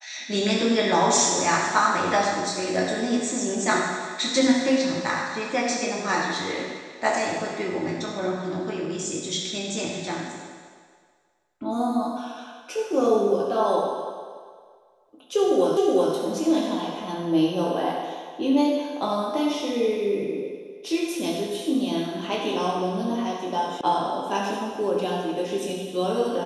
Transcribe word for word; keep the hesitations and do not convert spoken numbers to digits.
里面都是老鼠呀、发霉的什么之类的，就那一次影响是真的非常大。所以在这边的话，就是大家也会对我们中国人可能会有一些就是偏见，是这样子。哦，这个我倒就我就我从新闻上来看没有哎，因为呃，但是之前就去年海底捞伦敦的海底捞呃发生过这样子一个事情，所有的